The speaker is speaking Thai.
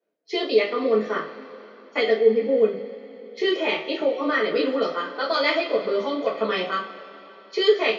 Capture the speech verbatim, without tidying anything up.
ชื่อปิยะกมลค่ะใส่ตระกูลพิบูลชื่อแขกที่โทรเข้ามาเนี่ยไม่รู้เหรอคะแล้วตอนแรกให้กดเบอร์ห้องกดทำไมคะชื่อแขก